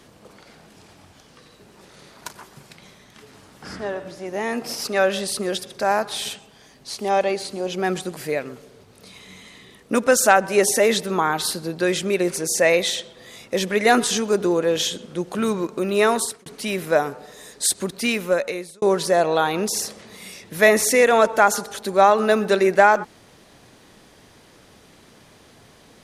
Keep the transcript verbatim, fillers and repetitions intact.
Senhora Presidente, senhoras e senhores deputados, senhora e senhores membros do Governo. No passado dia seis de março de dois mil e dezasseis, as brilhantes jogadoras do Clube União Esportiva, Esportiva Azores Airlines venceram a Taça de Portugal na modalidade